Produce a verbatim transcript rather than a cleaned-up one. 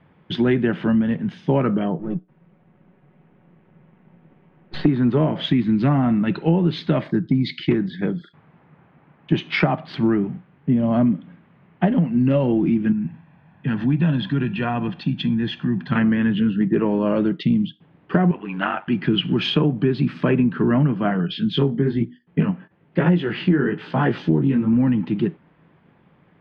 just laid there for a minute and thought about, like, seasons off, seasons on, like all the stuff that these kids have just chopped through. You know, I'm, I don't know even, you know, have we done as good a job of teaching this group time management as we did all our other teams? Probably not, because we're so busy fighting coronavirus and so busy, you know, guys are here at five forty in the morning to get